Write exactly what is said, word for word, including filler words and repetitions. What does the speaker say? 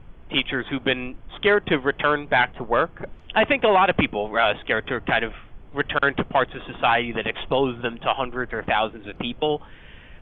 teachers who've been scared to return back to work. I think a lot of people are uh, scared to kind of return to parts of society that expose them to hundreds or thousands of people.